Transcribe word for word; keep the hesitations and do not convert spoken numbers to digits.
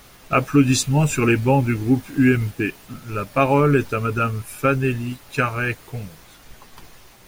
(Applaudissements sur les bancs du groupe U M P.) La parole est à Madame Fanélie Carrey-Conte.